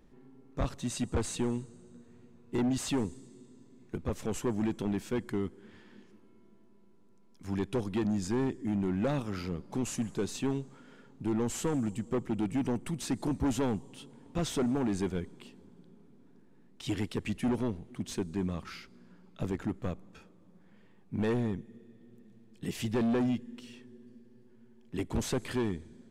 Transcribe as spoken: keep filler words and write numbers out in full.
Participation et mission. Le pape François voulait en effet que voulait organiser une large consultation de l'ensemble du peuple de Dieu dans toutes ses composantes, pas seulement les évêques, qui récapituleront toute cette démarche avec le pape, mais les fidèles laïcs, les consacrés,